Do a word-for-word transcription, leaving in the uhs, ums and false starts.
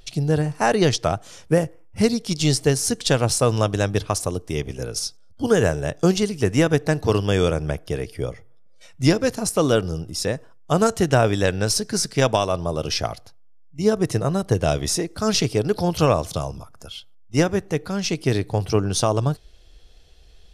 Yetişkinlere her yaşta ve her iki cinste sıkça rastlanılabilen bir hastalık diyebiliriz. Bu nedenle öncelikle diyabetten korunmayı öğrenmek gerekiyor. Diyabet hastalarının ise ana tedavilerine sıkı sıkıya bağlanmaları şart. Diyabetin ana tedavisi kan şekerini kontrol altına almaktır. Diyabette kan şekeri kontrolünü sağlamak